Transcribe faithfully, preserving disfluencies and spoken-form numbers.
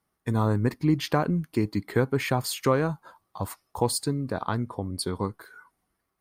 In allen Mitgliedstaaten geht die Körperschaftssteuer auf Kosten der Einkommen zurück.